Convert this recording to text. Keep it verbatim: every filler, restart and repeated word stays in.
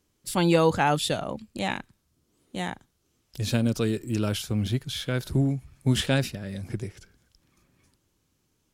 van yoga of zo. Ja, ja. Je zei net al, je, je luistert veel muziek als je schrijft. Hoe, hoe schrijf jij een gedicht?